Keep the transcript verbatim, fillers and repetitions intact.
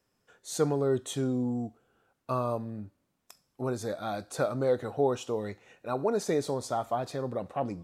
similar to, um, what is it, uh, to American Horror Story. And I want to say it's on Sci-Fi Channel, but I'm probably